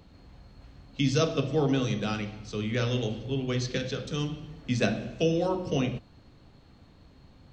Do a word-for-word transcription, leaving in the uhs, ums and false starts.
He's up to four million, Donnie. So you got a little little ways to catch up to him. He's at four point